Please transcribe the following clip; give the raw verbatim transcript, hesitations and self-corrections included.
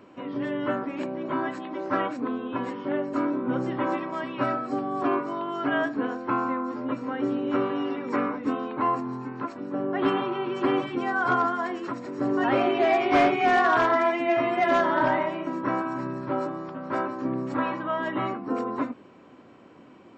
Ай-яй-яй-яй-яй-яй.